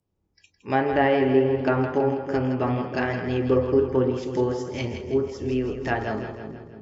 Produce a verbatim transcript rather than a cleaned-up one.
Mandai Link Kampong Kembangkan Neighbourhood Police Post and Woodsville Tunnel.